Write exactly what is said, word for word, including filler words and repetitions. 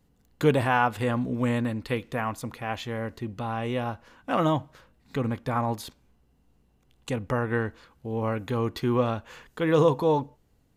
good to have him win and take down some cash here to buy, uh, I don't know, go to McDonald's, get a burger, or go to uh, go to your local